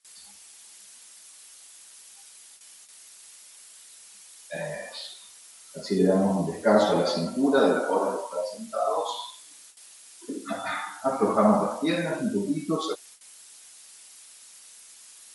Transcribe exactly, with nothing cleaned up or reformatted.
Eso. Así le damos un descanso a la cintura del poder de estar sentados. Aflojamos las piernas un poquito.